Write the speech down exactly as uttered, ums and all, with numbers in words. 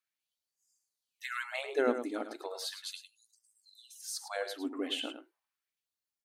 The remainder of the article assumes least squares regression.